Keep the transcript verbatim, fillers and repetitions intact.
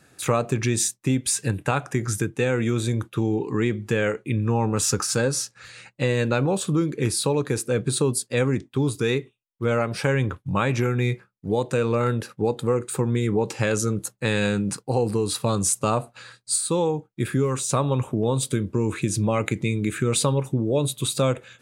strategies, tips, and tactics that they're using to reap their enormous success. And I'm also doing a solocast episodes every Tuesday where I'm sharing my journey, what I learned, what worked for me, what hasn't, and all those fun stuff. So if you're someone who wants to improve his marketing, if you're someone who wants to start